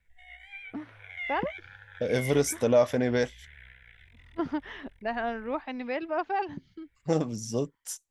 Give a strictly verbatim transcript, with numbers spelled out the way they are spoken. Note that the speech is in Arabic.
فعلا. ايفرست طلع في نيبال. ده احنا نروح النبال بقى فعلا. بالظبط.